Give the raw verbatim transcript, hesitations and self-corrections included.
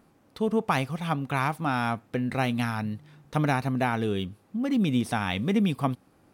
ทั่วๆไปเขาทำกราฟมาเป็นรายงานธรรมดาธรรมดาเลยไม่ได้มีดีไซน์ไม่ได้มีความ